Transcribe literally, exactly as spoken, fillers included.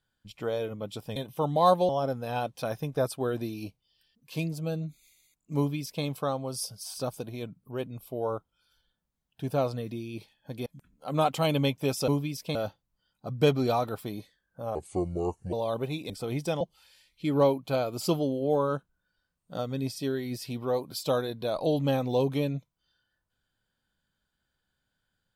Dredd and a bunch of things. And for Marvel, a lot in that, I think that's where the Kingsman movies came from, was stuff that he had written for two thousand A D. Again, I'm not trying to make this a movies came a, a bibliography uh, for Mark Millar, but he so he's done. He wrote uh, the Civil War uh, miniseries. He wrote started uh, Old Man Logan.